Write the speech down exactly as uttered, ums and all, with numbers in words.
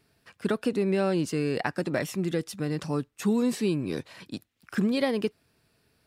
그렇게 되면 이제 아까도 말씀드렸지만 더 좋은 수익률, 이 금리라는 게